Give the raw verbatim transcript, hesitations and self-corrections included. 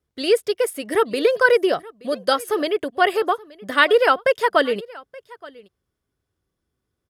Please ଟିକେ ଶୀଘ୍ର billing କରିଦିଅ! ମୁଁ ଦଶ ମିନିଟ୍ ଉପରେ ହେବ ଧାଡ଼ିରେ ଅପେକ୍ଷା କଲିଣି ।